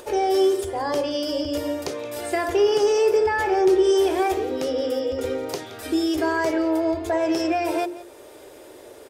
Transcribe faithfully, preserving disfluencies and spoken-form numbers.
कई सारे सफेद नारंगी हरे दीवारों पर रह